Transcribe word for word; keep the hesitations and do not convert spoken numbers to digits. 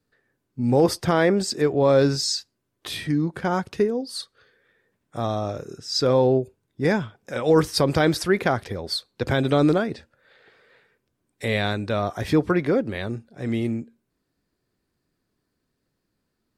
Most times it was two cocktails. Uh, so yeah, or sometimes three cocktails, depending on the night. And uh, I feel pretty good, man. I mean,